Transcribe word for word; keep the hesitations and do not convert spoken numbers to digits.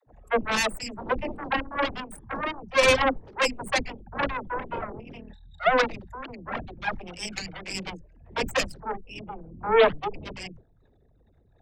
for last season. Looking for one more against Ferndale. Late in the second quarter, Ferndale leading already forty nothing, and A J Hernandez makes that score even more, giving him a